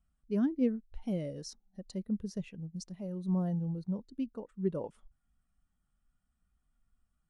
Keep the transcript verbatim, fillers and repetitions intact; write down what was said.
The idea of pears had taken possession of Mister Hale's mind and was not to be got rid of.